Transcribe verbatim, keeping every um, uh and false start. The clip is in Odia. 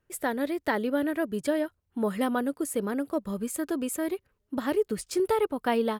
ସ୍ଥାନରେ ତାଲିବାନର ବିଜୟ ମହିଳାମାନଙ୍କୁ ସେମାନଙ୍କ ଭବିଷ୍ୟତ ବିଷୟରେ ଭାରି ଦୁଶ୍ଚିନ୍ତାରେ ପକାଇଲା।